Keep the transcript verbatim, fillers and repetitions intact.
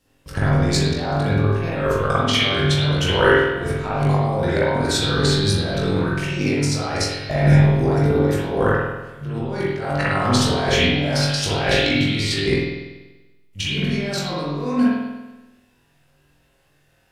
Families adapt and prepare for uncharted territory with high-quality outlet services that deliver key insights and help light the way forward. Deloitte.com slash ES slash EPC. G P S on the moon?